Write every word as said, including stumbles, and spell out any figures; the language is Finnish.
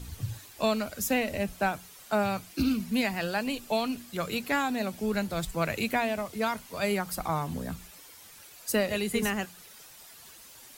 on se, että äh, miehelläni on jo ikää, meillä on kuudentoista vuoden ikäero, Jarkko ei jaksa aamuja. Se, eli sinä her-